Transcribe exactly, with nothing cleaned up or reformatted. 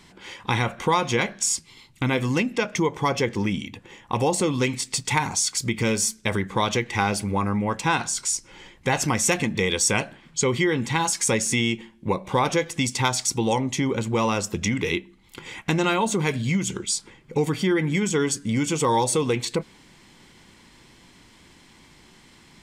I have projects, and I've linked up to a project lead. I've also linked to tasks because every project has one or more tasks. That's my second data set. So here in tasks, I see what project these tasks belong to as well as the due date. And then I also have users. Over here in users, users are also linked to